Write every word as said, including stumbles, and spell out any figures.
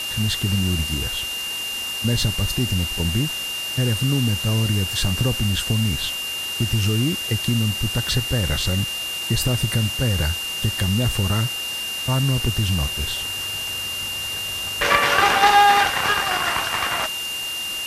τέχνης και δημιουργίας. Μέσα από αυτή την εκπομπή ερευνούμε τα όρια της ανθρώπινης φωνής και τη ζωή εκείνων που τα ξεπέρασαν και στάθηκαν πέρα και καμιά φορά πάνω από τις νότες.